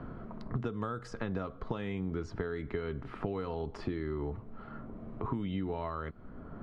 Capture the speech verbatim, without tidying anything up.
the mercs end up playing this very good foil to who you are.